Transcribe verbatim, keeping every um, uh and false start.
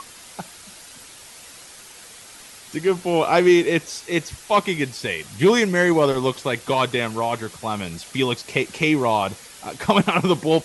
It's a good point. I mean, it's it's fucking insane. Julian Merryweather looks like goddamn Roger Clemens, Felix K. K-Rod uh, coming out of the bullpen.